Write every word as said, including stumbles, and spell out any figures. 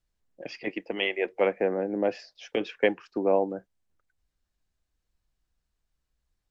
Acho que aqui também iria de paraquedas, ainda mais se escolhes ficar em Portugal, né?